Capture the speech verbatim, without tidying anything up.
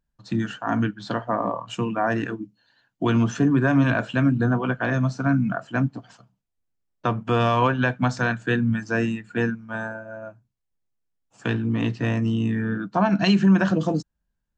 خطير، عامل بصراحة شغل عالي قوي. والفيلم ده من الأفلام اللي أنا بقولك عليها، مثلا أفلام تحفة. طب أقول لك مثلا فيلم زي فيلم آه، فيلم إيه تاني؟ طبعا أي فيلم دخله خالص.